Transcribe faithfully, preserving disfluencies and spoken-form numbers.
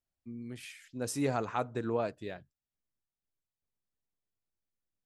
مش ناسيها لحد دلوقتي يعني.